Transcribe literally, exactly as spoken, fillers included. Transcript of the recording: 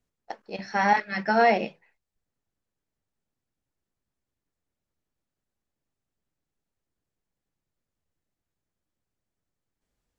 สวัสดีค่ะนาก้อย